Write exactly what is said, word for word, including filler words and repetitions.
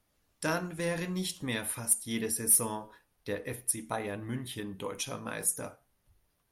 Dann wäre nicht mehr fast jede Saison der F C Bayern München Deutscher Meister.